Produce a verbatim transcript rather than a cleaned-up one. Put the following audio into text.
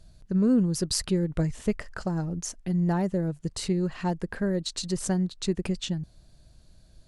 The moon was obscured by thick clouds, and neither of the two had the courage to descend to the kitchen.